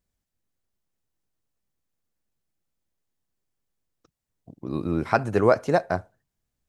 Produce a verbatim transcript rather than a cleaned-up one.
لحد دلوقتي لا.